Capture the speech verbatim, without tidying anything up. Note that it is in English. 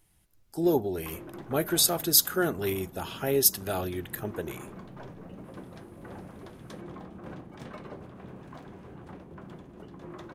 Globally, Microsoft is currently the highest valued company.